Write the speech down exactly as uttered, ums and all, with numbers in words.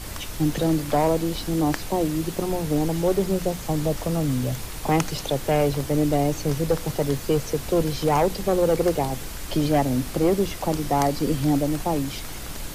entrando dólares no nosso país e promovendo a modernização da economia. Com essa estratégia, o B N D E S ajuda a fortalecer setores de alto valor agregado, que geram empregos de qualidade e renda no país,